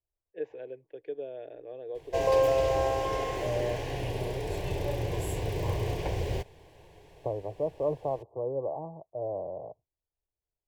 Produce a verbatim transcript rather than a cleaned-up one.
اسأل أنت كده لو أنا جاوبت غلط. طيب هسألك سؤال صعب شوية بقى. آه